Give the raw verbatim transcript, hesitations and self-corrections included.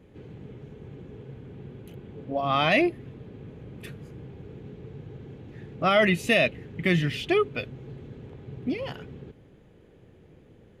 Why? I already said, because you're stupid. Yeah.